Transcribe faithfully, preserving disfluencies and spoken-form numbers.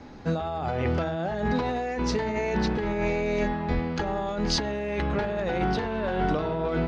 Life and let it be consecrated, Lord.